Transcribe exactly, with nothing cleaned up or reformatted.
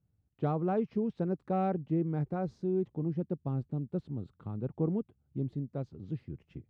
چاولایہ چھُ صنعت کار جے مہتاہَس سۭتۍ کنۄہ شیتھ تہٕ پنژنمتھَ منٛز خانٛدر کوٚرمُت، ییٚمہِ سٕنٛدۍ تس زٕ شُرۍ چھِ۔